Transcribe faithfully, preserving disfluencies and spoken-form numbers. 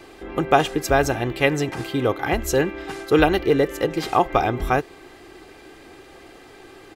und beispielsweise einen Kensington Keylog einzeln, so landet ihr letztendlich auch bei einem Preis